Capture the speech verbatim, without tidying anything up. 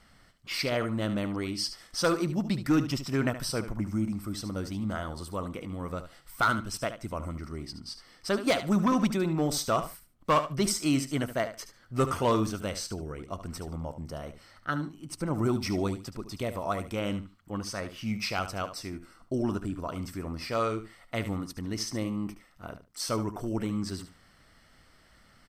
sharing their memories. So it would be good just to do an episode probably reading through some of those emails as well and getting more of a fan perspective on one hundred Reasons. So yeah, we will be doing more stuff, but this is in effect the close of their story up until the modern day. And it's been a real joy to put together. I again want to say a huge shout out to all of the people that I interviewed on the show, everyone that's been listening, uh, so recordings as